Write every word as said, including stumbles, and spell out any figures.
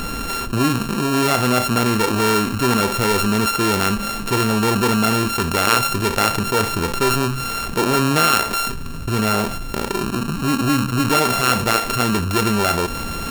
we, we have enough money that we're doing okay as a ministry, and I'm getting a little bit of money for gas to get back and forth to the prison, but we're not, you know, we, we, we don't have that kind of giving level.